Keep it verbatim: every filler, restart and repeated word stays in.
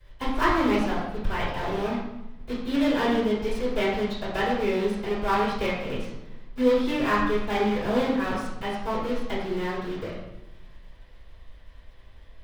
"A flatter myself," replied Elinor, "that even under the disadvantage of better rooms and a broader staircase, you will hereafter find your own house as faultless as you now leave it."